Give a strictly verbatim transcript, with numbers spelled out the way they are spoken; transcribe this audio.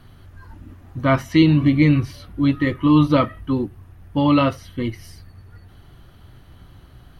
The scene begins with a close-up to Paula's face.